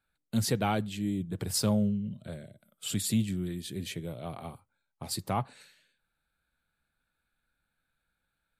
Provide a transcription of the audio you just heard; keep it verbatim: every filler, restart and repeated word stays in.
ansiedade, depressão, é, suicídio, ele, ele chega a, a, a citar.